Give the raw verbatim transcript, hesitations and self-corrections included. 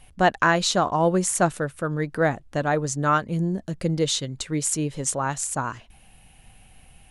but I shall always suffer from regret that I was not in a condition to receive his last sigh.